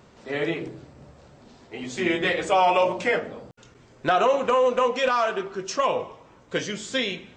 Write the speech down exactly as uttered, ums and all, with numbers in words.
There it is. And you see that it's all over Kimball. Now don't don't don't get out of the control, because you see